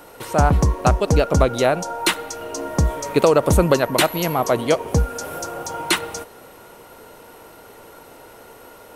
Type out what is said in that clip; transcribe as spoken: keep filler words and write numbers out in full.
Susah, takut gak kebagian. Kita udah pesen banyak banget nih sama Pak Gio.